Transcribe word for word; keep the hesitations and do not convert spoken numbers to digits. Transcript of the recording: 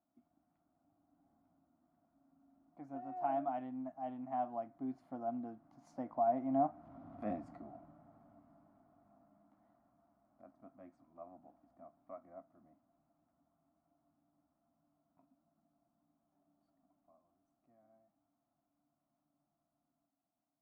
Because at the time, I didn't, I didn't have like boots for them to, to stay quiet, you know. That's cool. That's what makes him lovable. He's gonna fuck it up for me.